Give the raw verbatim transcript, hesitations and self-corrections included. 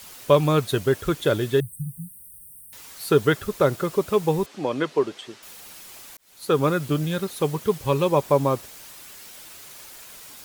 ବାପା ମା ଯେବେଠୁ ଚାଲି ଯାଇଛନ୍ତି, ସେବେଠୁ ତାଙ୍କ କଥା ବହୁତ ମନେ ପଡୁଛି। ସେମାନେ ଦୁନିଆର ସବୁଠୁ ଭଲ ବାପା ମା।